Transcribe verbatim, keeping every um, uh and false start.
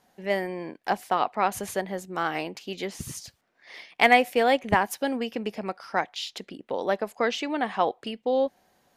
even a thought process in his mind. He just, and I feel like that's when we can become a crutch to people. Like, of course, you want to help people,